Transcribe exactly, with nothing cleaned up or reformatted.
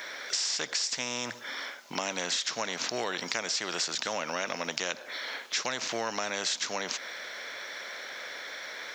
sixteen minus twenty-four. You can kind of see where this is going, right? I'm going to get twenty-four minus twenty-four.